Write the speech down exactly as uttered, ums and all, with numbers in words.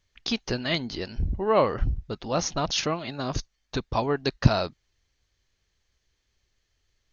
Kitten engine roared but was not strong enough to power the cab.